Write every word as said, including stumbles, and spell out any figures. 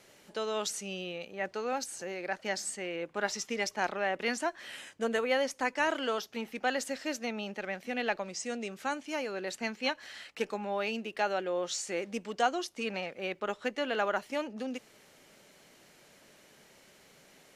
A todos y, y a todas, eh, gracias eh, por asistir a esta rueda de prensa, donde voy a destacar los principales ejes de mi intervención en la Comisión de Infancia y Adolescencia, que, como he indicado a los eh, diputados, tiene eh, por objeto la elaboración de un